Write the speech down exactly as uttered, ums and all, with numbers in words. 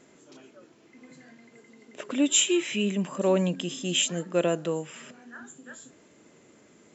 включи фильм хроники хищных городов